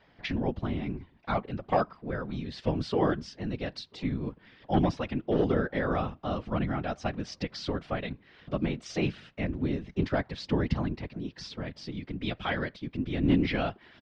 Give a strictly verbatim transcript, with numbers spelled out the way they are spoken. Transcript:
action role-playing out in the park where we use foam swords, and they get to almost like an older era of running around outside with sticks sword fighting, but made safe and with interactive storytelling techniques, right? So you can be a pirate, you can be a ninja,